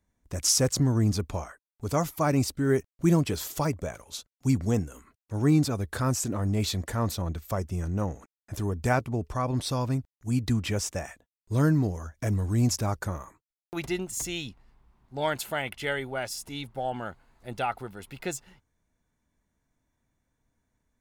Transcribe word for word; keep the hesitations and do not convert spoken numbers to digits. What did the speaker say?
that sets Marines apart. With our fighting spirit, we don't just fight battles, we win them. Marines are the constant our nation counts on to fight the unknown. And through adaptable problem solving, we do just that. Learn more at marines dot com. We didn't see Lawrence Frank, Jerry West, Steve Ballmer, and Doc Rivers because